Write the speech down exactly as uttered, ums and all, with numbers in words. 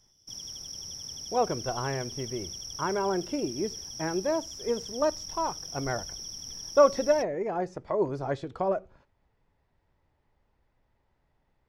Welcome to I M T V. I'm Alan Keyes, and this is Let's Talk America. Though today, I suppose I should call it